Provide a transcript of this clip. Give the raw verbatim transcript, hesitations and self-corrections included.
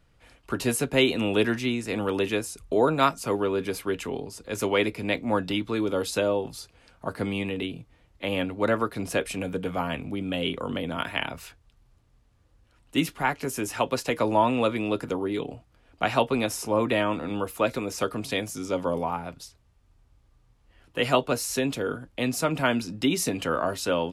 Participate in liturgies and religious or not so religious rituals as a way to connect more deeply with ourselves, our community, and whatever conception of the divine we may or may not have. These practices help us take a long, loving look at the real by helping us slow down and reflect on the circumstances of our lives. They help us center and sometimes decenter ourselves